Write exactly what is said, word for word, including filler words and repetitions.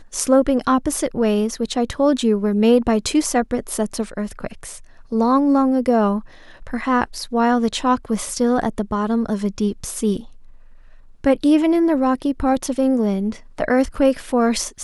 sloping opposite ways, which I told you were made by two separate sets of earthquakes, long, long ago, perhaps while the chalk was still at the bottom of a deep sea. But even in the rocky parts of England, the earthquake force